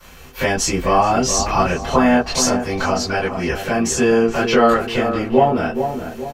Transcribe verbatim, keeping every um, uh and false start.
fancy vase, potted plant, something cosmetically offensive, a jar of candied walnut.